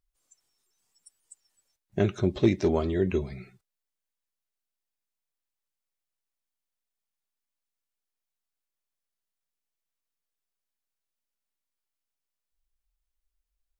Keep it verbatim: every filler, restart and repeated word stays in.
and complete the one you're doing.